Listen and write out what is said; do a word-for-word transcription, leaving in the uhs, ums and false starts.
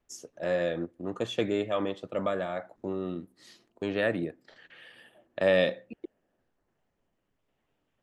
É, nunca cheguei realmente a trabalhar com, com engenharia. É,